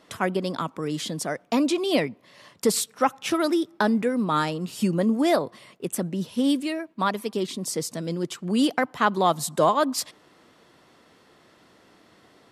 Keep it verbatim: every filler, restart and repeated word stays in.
targeting operations are engineered to structurally undermine human will. It's a behavior modification system in which we are Pavlov's dogs.